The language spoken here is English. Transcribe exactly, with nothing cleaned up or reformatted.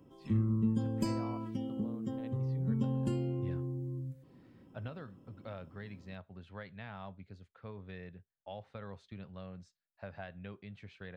to to pay off the loan any sooner than that. Yeah. Another uh, great example is right now, because of COVID, all federal student loans have had no interest rate